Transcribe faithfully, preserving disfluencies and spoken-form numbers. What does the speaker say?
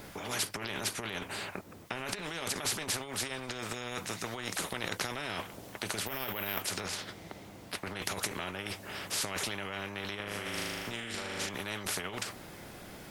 Oh, that's brilliant, that's brilliant. And I didn't realise it must have been towards the end of the, the, the week when it had come out, because when I went out to the, with me pocket money, cycling around nearly every newsagent in Enfield,